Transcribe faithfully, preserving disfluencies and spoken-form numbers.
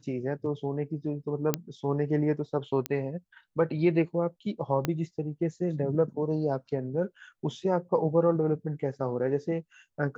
चीज है, तो सोने की चीज तो मतलब सोने के लिए तो सब सोते हैं। बट ये देखो आपकी हॉबी जिस तरीके से डेवलप हो रही है आपके अंदर, उससे आपका ओवरऑल डेवलपमेंट कैसा हो रहा है। जैसे